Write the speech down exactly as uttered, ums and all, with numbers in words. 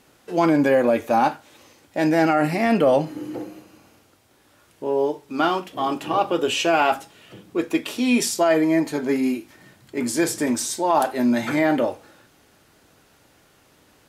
one in there like that, and then our handle will mount on top of the shaft with the key sliding into the existing slot in the handle.